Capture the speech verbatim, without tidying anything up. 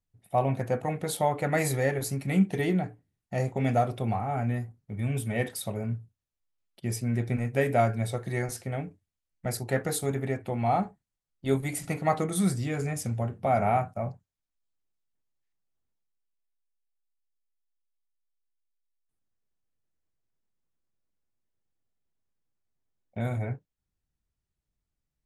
Falam que até para um pessoal que é mais velho, assim, que nem treina, é recomendado tomar, né? Eu vi uns médicos falando que, assim, independente da idade, não é só criança que não, mas qualquer pessoa deveria tomar. E eu vi que você tem que tomar todos os dias, né? Você não pode parar, tal. Aham.